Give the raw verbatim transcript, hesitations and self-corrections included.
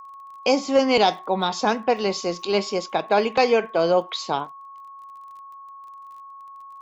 És venerat com a sant per les esglésies catòlica i ortodoxa.